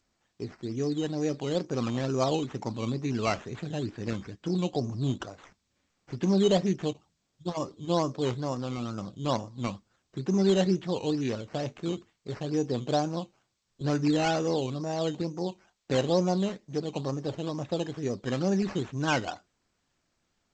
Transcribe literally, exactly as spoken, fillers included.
Este, yo hoy día no voy a poder, pero mañana lo hago y se compromete y lo hace. Esa es la diferencia. Tú no comunicas. Si tú me hubieras dicho, no, no, pues no, no, no, no, no, no, no. Si tú me hubieras dicho hoy día, ¿sabes qué? He salido temprano, no he olvidado o no me ha dado el tiempo, perdóname, yo me comprometo a hacerlo más tarde, que sé yo. Pero no me dices nada.